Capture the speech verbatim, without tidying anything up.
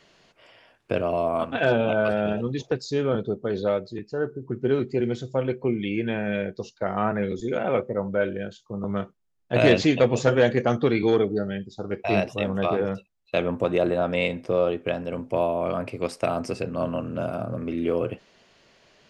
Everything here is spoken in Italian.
Però A a me eh, non volte... dispiacevano i tuoi paesaggi. C'era que- quel periodo che ti eri messo a fare le colline toscane, così, eh, va, che erano belli, eh, secondo me. È che Eh, sì, sì, dopo serve anche tanto rigore, ovviamente, serve eh, tempo, sì, eh, non è infatti. che... Serve un po' di allenamento, riprendere un po' anche costanza, se no non, non migliori.